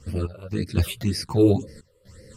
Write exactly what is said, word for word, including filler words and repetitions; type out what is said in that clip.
euh, avec la Fidesco